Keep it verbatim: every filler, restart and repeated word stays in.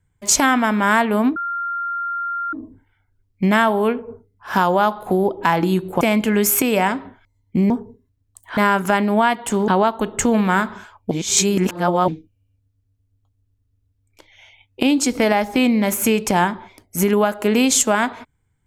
chama maalum nao hawakualikwa. Saint Lucia na Vanuatu hawakutuma washirika wao. Nchi thelathini na sita ziliwakilishwa